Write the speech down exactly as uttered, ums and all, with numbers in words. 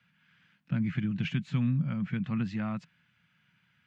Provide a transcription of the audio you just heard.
Danke für die Unterstützung, für ein tolles Jahr.